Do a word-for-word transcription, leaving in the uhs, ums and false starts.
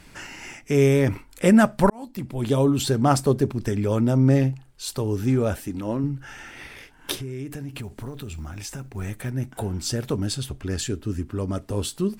Ε, ένα πρότυπο για όλους εμάς τότε που τελειώναμε στο Οδείο Αθηνών, και ήταν και ο πρώτος μάλιστα που έκανε κονσέρτο μέσα στο πλαίσιο του διπλώματός του,